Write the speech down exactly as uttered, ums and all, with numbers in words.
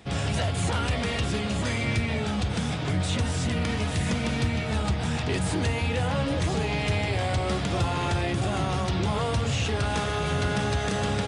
That time isn't real, we're just here to feel. It's made unclear by the motion.